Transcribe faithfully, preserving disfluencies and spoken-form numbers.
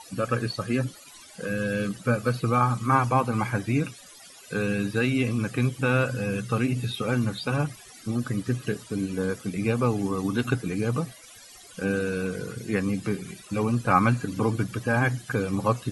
ده الرأي الصحيح. آه، ب- بس مع مع بعض المحاذير، آه، زي إنك أنت آه، طريقة السؤال نفسها ممكن تفرق في ال- في الإجابة و- ودقة الإجابة. آه، يعني ب- لو أنت عملت البرومبت بتاعك آه، مغطي